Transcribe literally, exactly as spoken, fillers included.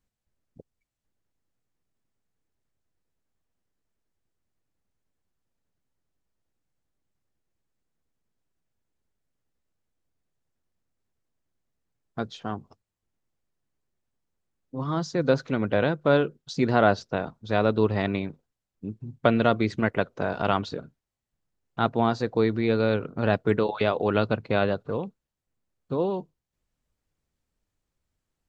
अच्छा, वहां से दस किलोमीटर है, पर सीधा रास्ता है, ज्यादा दूर है नहीं। पंद्रह बीस मिनट लगता है आराम से। आप वहां से कोई भी अगर रैपिडो या ओला करके आ जाते हो तो